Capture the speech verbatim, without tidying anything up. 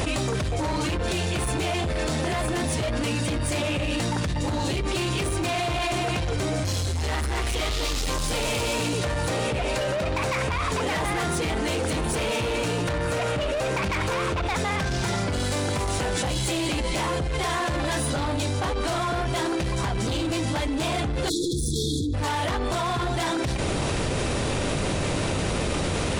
улыбки и смех разноцветных детей, улыбки и смех разноцветных детей, разноцветных детей. Давайте, ребята, назло непогодам обнимем планету хороводом.